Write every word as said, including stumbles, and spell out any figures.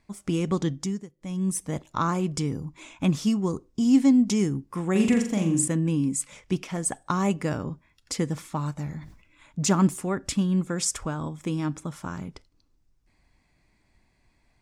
be able to do the things that I do, and he will even do greater things than these because I go to the Father. John fourteen, verse twelve, the Amplified.